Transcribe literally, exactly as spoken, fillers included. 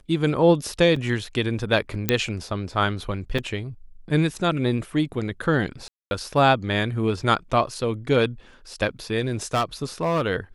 Even old stagers get into that condition sometimes when pitching, and it's not an infrequent occurrence. A slab man who is not thought so good steps in and stops the slaughter.